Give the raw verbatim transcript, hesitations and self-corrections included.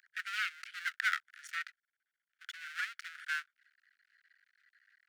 At the end, he looked up and said, "What are you waiting for?"